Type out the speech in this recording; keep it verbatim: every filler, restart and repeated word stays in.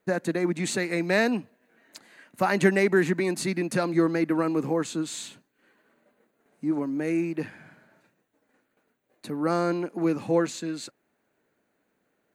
that today? Would you say amen? Find your neighbor as you're being seated and tell them you were made to run with horses. You were made to run with horses.